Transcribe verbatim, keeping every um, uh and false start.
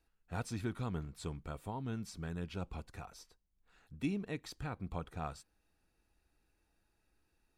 Herzlich willkommen zum Performance Manager Podcast, dem Expertenpodcast